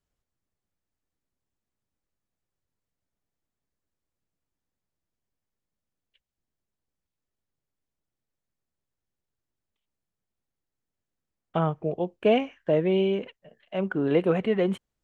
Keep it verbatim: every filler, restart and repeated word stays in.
Ờ, cũng ok, tại vì em cứ lên kế hoạch đi đến